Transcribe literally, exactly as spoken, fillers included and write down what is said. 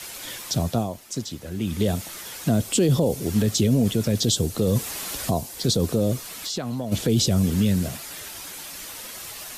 找到自己的力量。那最后我们的节目就在这首歌，好，这首歌《向梦飞翔》里面呢，